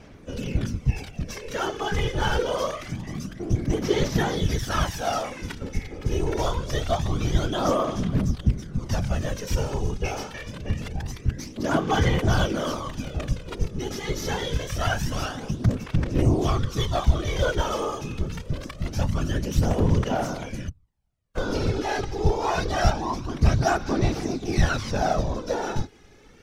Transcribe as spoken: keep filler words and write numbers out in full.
Jambo ninalo nitisha hivi sasa ni huo mzigo ulionao, utafanyaje Sauda? Jambo ninalo nitisha hivi sasa ni huo mzigo ulionao, utafanyaje Sauda? Nimekuona kutaka kunifikia Sauda.